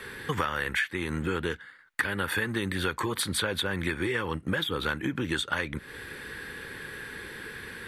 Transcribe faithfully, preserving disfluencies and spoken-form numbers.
wahr entstehen würde. Keiner fände in dieser kurzen Zeit sein Gewehr und Messer, sein übriges Eigen...